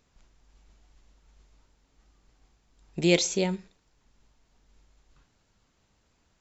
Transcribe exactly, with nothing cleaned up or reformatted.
версия